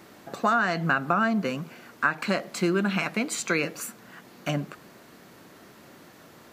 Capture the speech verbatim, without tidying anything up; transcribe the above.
Applied my binding, I cut two and a half inch strips and